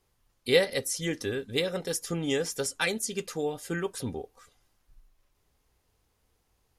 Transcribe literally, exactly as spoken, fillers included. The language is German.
Er erzielte während des Turniers das einzige Tor für Luxemburg.